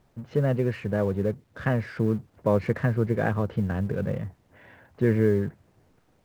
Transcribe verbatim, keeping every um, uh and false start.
现在这个时代，我觉得看书，保持看书这个爱好挺难得的耶，就是